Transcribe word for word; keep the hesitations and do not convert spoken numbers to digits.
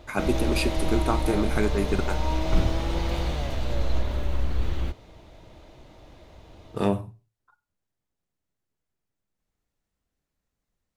حبيت تعمل شيفت كده تعرف تعمل حاجه زي كده. اه.